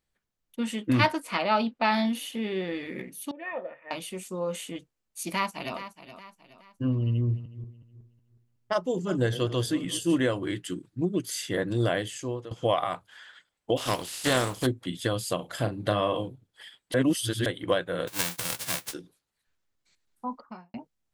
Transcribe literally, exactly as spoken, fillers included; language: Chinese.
就是它嗯。的材料一般是塑料的，还是说是其他材料的？嗯，大部分来说都是以塑料为主。目前来说的话，我好像会比较少看到在入石以外的那个材质。OK。